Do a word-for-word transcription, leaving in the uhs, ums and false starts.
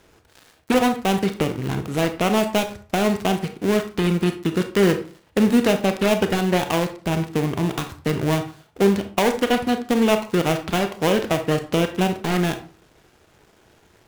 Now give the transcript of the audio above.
vierundzwanzig Stunden lang, seit Donnerstag zweiundzwanzig Uhr stehen die Züge still. Im Güterverkehr begann der Ausgang schon um achtzehn Uhr. Und ausgerechnet zum Lokführerstreik rollt aus Westdeutschland eine